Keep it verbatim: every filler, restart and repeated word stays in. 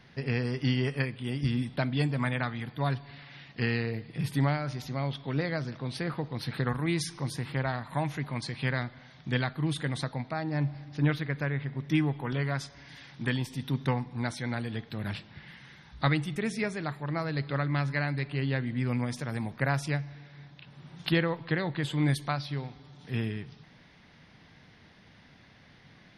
eh, y, eh, y también de manera virtual. Eh, estimadas y estimados colegas del Consejo, consejero Ruiz, consejera Humphrey, consejera de la Cruz que nos acompañan, señor secretario ejecutivo, colegas del Instituto Nacional Electoral. A veintitrés días de la jornada electoral más grande que haya vivido nuestra democracia, quiero, creo que es un espacio eh,